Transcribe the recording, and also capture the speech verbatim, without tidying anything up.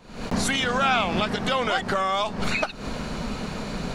See you around like a donut, what? Carl.